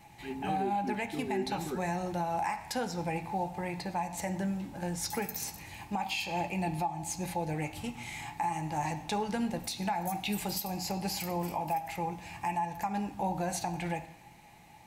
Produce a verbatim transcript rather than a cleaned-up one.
Uh, the recce went off well. The actors were very cooperative. I had sent them uh, scripts much uh, in advance before the recce, and I had told them that, you know, I want you for so and so this role or that role, and I'll come in August. I'm going to rec